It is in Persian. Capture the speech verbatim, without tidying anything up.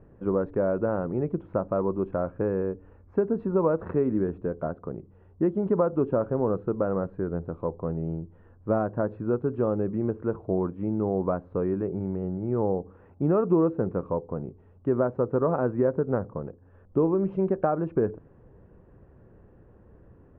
تجربهش کردم اینه که تو سفر با دوچرخه سه تا چیزا باید خیلی بهش دقت کنی. یکی این که باید دوچرخه مناسب برای مسیرت انتخاب کنی و تجهیزات جانبی مثل خورجین و وسایل ایمنی و اینا رو درست انتخاب کنی که وسط راه اذیتت نکنه. دومیش این که قبلش به